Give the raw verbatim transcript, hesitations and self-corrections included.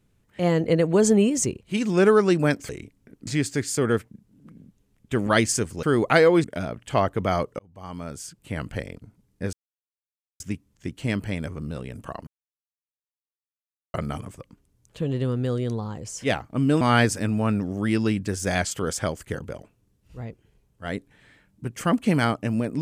And and it wasn't easy. He literally went through, just to sort of derisively through. I always uh, talk about Obama's campaign as the, the campaign of a million promises. None of them. Turned into a million lies. Yeah, a million lies and one really disastrous health care bill. Right. Right? But Trump came out and went,